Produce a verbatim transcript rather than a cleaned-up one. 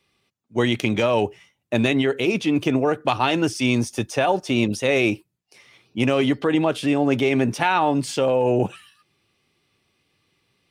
where you can go. And then your agent can work behind the scenes to tell teams, hey, you know, you're pretty much the only game in town. So